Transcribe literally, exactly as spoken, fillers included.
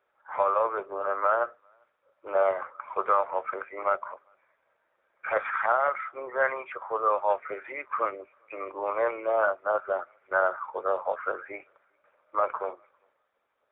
حالا بدون من نه، خدا حافظی مکن. پس حرف میزنی که خدا حافظی کنی، این گونه نه، نزن، نه، خدا حافظی مکن.